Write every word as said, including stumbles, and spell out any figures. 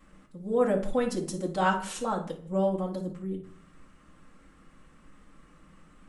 The warder pointed to the dark flood that rolled onto the bridge.